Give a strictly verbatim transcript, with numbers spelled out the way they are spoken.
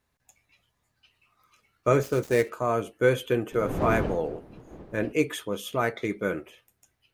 Both of their cars burst into a fireball, and Ickx was slightly burnt.